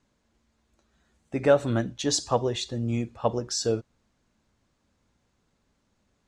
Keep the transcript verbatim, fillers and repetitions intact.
The government just published the new public service